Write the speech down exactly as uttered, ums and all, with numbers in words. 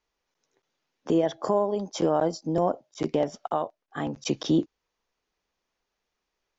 They are calling to us not to give up and to keep.